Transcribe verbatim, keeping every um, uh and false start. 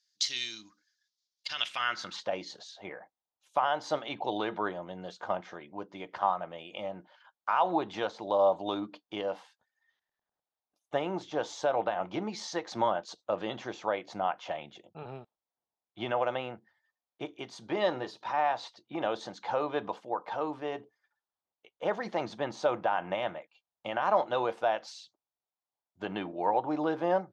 to kind of find some stasis here, find some equilibrium in this country with the economy. And I would just love, Luke, if things just settle down. Give me six months of interest rates not changing. Mm-hmm. You know what I mean? It, it's been this past, you know, since COVID, before COVID, everything's been so dynamic. And I don't know if that's the new world we live in,